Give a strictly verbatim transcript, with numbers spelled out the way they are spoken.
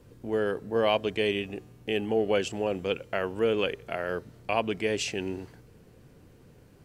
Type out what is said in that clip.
We're, we're obligated in more ways than one, but our really, our obligation